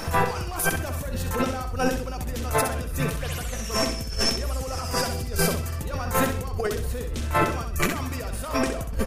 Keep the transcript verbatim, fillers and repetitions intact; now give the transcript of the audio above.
One massive bit of friendship. We're not going to live, we're not playing no Chinese things. Let's again for me. Yeah, man, all the African face. Yeah, man, take what boy you say. Yeah, man, Zambia, Zambia.